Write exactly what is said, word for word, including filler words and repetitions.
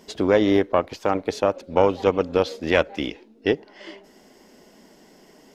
हुआ ये पाकिस्तान के साथ बहुत ज़बरदस्त ज़्यादती है।